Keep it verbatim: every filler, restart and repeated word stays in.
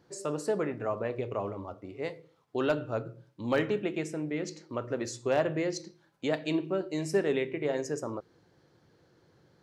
सबसे बड़ी ड्रॉबैक या प्रॉब्लम आती है वो लगभग मल्टीप्लिकेशन बेस्ड, मतलब स्क्वायर बेस्ड या इन पर इनसे रिलेटेड या इनसे संबंधित